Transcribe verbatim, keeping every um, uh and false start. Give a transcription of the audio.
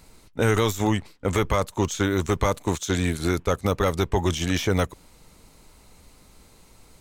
rozwój wypadku, czy wypadków, czyli tak naprawdę pogodzili się na